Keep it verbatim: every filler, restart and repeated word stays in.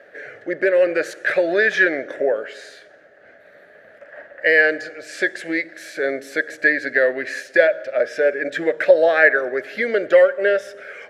We've been on this collision course. And six weeks and six days ago, we stepped, I said, into a collider with human darkness